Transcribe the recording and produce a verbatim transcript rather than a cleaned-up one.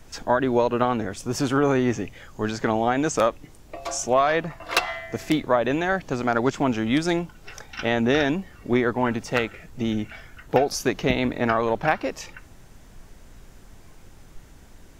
It's already welded on there, so this is really easy. We're just going to line this up, slide the feet right in there, doesn't matter which ones you're using, and then we are going to take the bolts that came in our little packet,